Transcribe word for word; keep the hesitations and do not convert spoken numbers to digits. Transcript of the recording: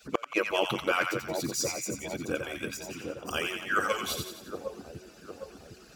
everybody, and welcome back to the most exciting music that made us. I am your host,